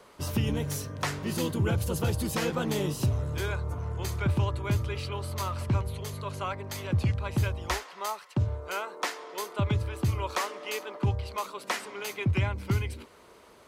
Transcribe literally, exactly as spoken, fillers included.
Phoenix, wieso du rappst, das weißt du selber nicht. Ja, yeah. Und bevor du endlich Schluss machst, kannst du uns doch sagen, wie der Typ heißt, der die Hook macht? Ja? Und damit willst du noch angeben, guck, ich mach aus diesem legendären Phoenix